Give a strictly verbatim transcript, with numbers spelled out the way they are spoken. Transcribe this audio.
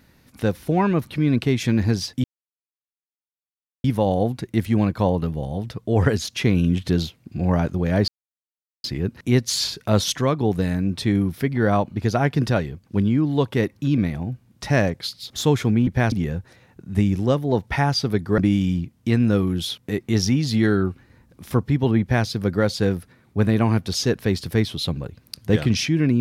The form of communication has evolved, if you want to call it evolved, or has changed is more the way I see it. It's a struggle then to figure out, because I can tell you, when you look at email, texts, social media, the level of passive aggression in those is easier for people to be passive aggressive when they don't have to sit face to face with somebody. They yeah. can shoot an email